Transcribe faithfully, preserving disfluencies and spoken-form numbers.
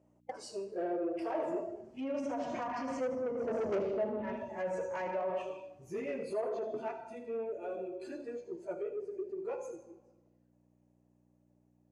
View such practices with suspicion and as idolatry. Sehen solche Praktiken ähm, kritisch und verbinden sie mit dem Götzendienst.